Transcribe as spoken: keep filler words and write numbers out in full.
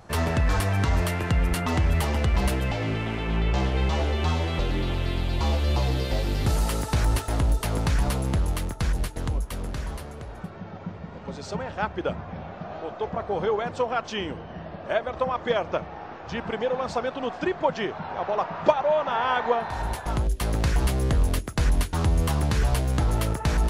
A posição é rápida. Botou para correr o Edson Ratinho. Everton aperta. De primeiro lançamento no trípode. A bola parou na água.